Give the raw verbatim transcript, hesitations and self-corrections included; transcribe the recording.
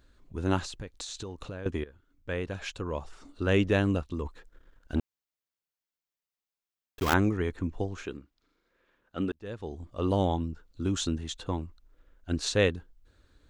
with an aspect still cloudier, bade Ashtaroth lay down that look, and to angrier compulsion. And the devil, alarmed, loosened his tongue, and said,